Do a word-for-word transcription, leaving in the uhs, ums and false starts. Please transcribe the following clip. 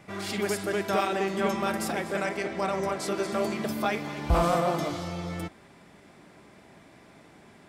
She whispered, darling, you're my type, and I get what I want, so there's no need to fight. Uh.